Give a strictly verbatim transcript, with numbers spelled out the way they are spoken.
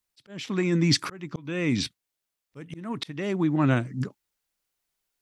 especially in these critical days. But you know, today we want to